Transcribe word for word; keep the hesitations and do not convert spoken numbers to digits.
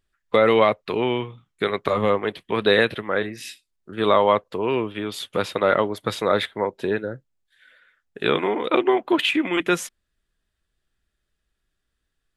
qual era o ator, que eu não tava muito por dentro, mas vi lá o ator, vi os personagens, alguns personagens que vão ter, né? Eu não, eu não curti muito assim.